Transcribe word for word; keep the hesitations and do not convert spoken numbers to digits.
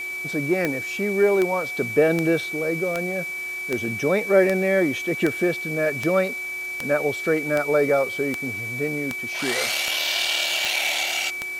Once again, if she really wants to bend this leg on you, there's a joint right in there. You stick your fist in that joint, and that will straighten that leg out so you can continue to shear.